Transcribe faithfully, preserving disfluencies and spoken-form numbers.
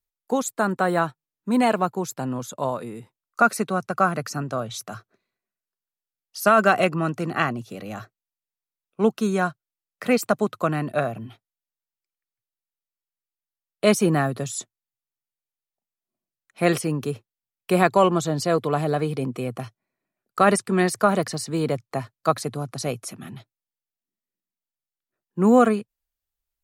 Kustantaja Minerva Kustannus Oy. kaksituhattakahdeksantoista. Saga Egmontin äänikirja. Lukija Krista Putkonen Örn. Esinäytös. Helsinki, Kehä Kolmosen seutu lähellä Vihdintietä, kahdeskymmeneskahdeksas viidettä kaksituhattaseitsemän. Nuori